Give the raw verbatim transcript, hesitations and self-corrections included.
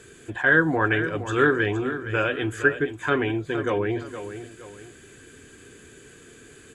entire morning observing the infrequent comings and goings